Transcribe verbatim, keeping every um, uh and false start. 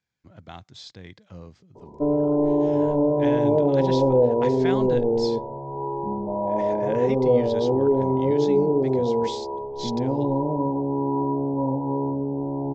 about the state of the war. And I just, I found it, I hate to use this word, amusing, because we're still